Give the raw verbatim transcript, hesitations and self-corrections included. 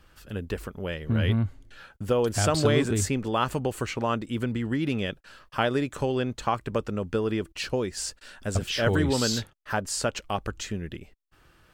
in a different way, right? Mm-hmm. Though in Absolutely. some ways it seemed laughable for Shallan to even be reading it, High Lady Kholin talked about the nobility of choice, as of if choice. every woman had such opportunity.